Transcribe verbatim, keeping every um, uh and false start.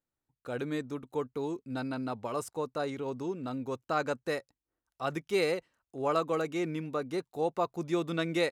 ಕಡ್ಮೆ ದುಡ್ಡ್ ಕೊಟ್ಟು ನನ್ನನ್ನ ಬಳಸ್ಕೋತಾ ಇರೋದು ನಂಗೊತ್ತಾಗತ್ತೆ, ಅದ್ಕೇ ಒಳಗೊಳಗೇ ನಿಮ್ ಬಗ್ಗೆ ಕೋಪ ಕುದ್ಯೋದು ನಂಗೆ.